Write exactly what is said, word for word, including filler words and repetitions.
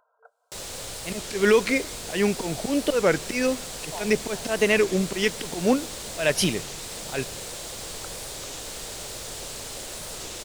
En este bloque hay un conjunto de partidos que están dispuestos a tener un proyecto común para Chile. Al